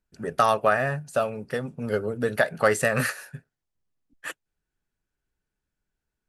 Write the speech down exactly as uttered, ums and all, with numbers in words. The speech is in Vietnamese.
Biển to quá, xong cái người bên cạnh quay sang